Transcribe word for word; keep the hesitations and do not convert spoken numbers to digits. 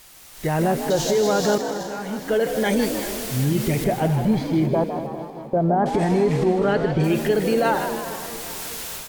त्याला कसे वागावे काही कळत नाही. मी त्याच्या अगदी शेजारी असताना त्याने जोरात ढेकर दिला.